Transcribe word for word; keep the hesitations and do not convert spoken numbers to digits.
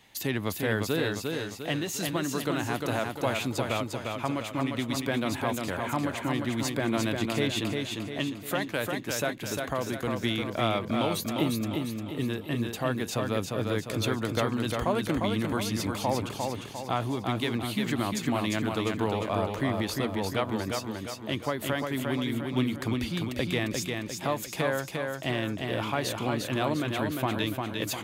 State of affairs, state of affairs is, is, and this is and when this we're going to have to have, have questions about, about how much money do we spend on healthcare, how much money do we spend on education, and frankly, I think the sector that's probably going to be uh, most in, in, in, the, in the targets of the, of the Conservative government is probably going to be universities and colleges, uh, who have been given huge amounts of money under the Liberal, uh, previous Liberal governments, and quite frankly, when you when you compete against healthcare and high school and elementary funding, it's